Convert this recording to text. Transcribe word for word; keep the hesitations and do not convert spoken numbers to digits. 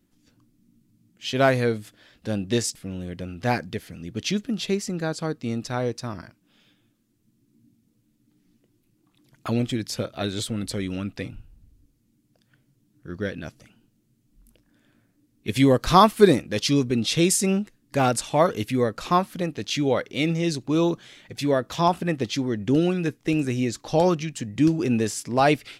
Should I have done this differently or done that differently? But you've been chasing God's heart the entire time. I want you to tell, I just want to tell you one thing. Regret nothing. If you are confident that you have been chasing God's heart, if you are confident that you are in his will, if you are confident that you are doing the things that he has called you to do in this life,